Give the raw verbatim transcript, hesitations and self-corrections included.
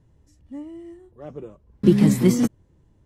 Wrap it up. Because this is